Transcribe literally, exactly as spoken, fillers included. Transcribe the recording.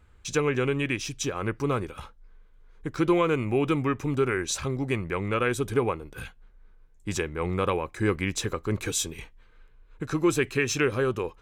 시장을 여는 일이 쉽지 않을 뿐 아니라 그동안은 모든 물품들을 상국인 명나라에서 들여왔는데 이제 명나라와 교역 일체가 끊겼으니 그곳에 계시를 하여도